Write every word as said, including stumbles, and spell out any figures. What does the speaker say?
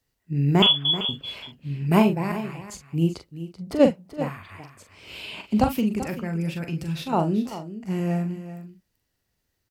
Mijn, mijn, mijn waarheid, niet, niet de waarheid. En dan vind ik het ook wel weer zo interessant. Uh,